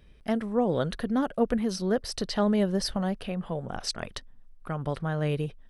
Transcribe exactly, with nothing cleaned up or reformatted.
"And Roland could not open his lips to tell me of this when I came home last night," grumbled my lady.